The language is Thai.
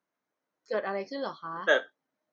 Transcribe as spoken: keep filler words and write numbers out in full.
เกิดอะไรขึ้นเหรอคะแต่